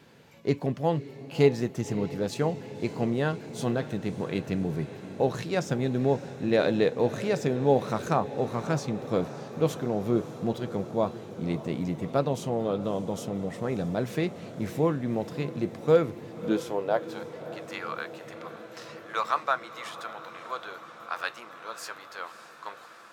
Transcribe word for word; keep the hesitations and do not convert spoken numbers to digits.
et comprendre quelles étaient ses motivations et combien son acte était, était mauvais. Ochia, ça vient du mot, Ochia, ça vient du mot Ochacha. Ochacha, c'est une preuve. Lorsque l'on veut montrer comme quoi il n'était il était pas dans son, dans, dans son bon chemin, il a mal fait, il faut lui montrer les preuves de son acte qui était, euh, qui était pas bon. Le Rambam, il dit justement dans les lois de Avadim, les lois de serviteurs, comme